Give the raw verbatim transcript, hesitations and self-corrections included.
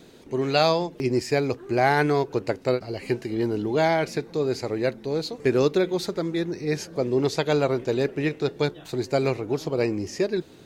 Por un lado, iniciar los planos, contactar a la gente que viene del lugar, ¿cierto? Desarrollar todo eso. Pero otra cosa también es cuando uno saca la rentabilidad del proyecto, después solicitar los recursos para iniciar el